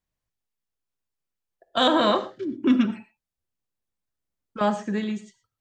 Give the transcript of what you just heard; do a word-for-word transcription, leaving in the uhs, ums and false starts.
Aham. Nossa, que delícia.